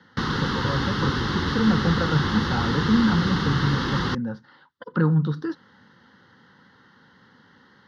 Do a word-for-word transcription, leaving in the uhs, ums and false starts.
Porque tiene que ser una compra responsable, tener una buena experiencia en nuestras tiendas. Una pregunta, ¿ustedes